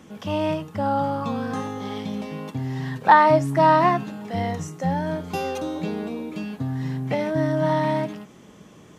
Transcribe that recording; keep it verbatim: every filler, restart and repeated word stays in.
Can't go on. Life's got the best of you.